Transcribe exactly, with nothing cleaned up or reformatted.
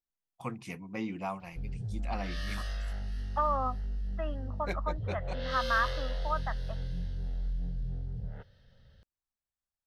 คนเขียนมันไปอยู่ดาวไหนไม่ถึงคิดอะไรอย่างนี้วะเออจริงคนคนเขียนอินทามะคือโคตรแบบ